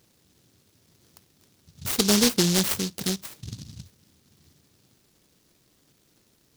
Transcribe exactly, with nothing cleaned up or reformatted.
Соболезную вашей утрате.